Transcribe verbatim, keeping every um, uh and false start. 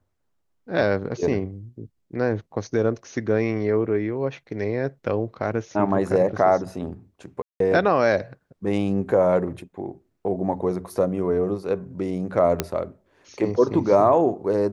É, Inteiro. assim, né, considerando que se ganha em euro aí, eu acho que nem é tão caro Não, assim, viu, mas cara, é pra caro, vocês. sim. Tipo, É, não, é. bem caro. Tipo, alguma coisa custar mil euros é bem caro, sabe? Porque Sim, sim, sim. Portugal é